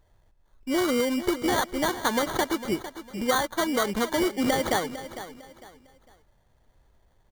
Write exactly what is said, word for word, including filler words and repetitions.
মোৰ ৰুমটোক লৈ আপোনাৰ সমস্যাটো কি? দুৱাৰখন বন্ধ কৰি ওলাই যাওক।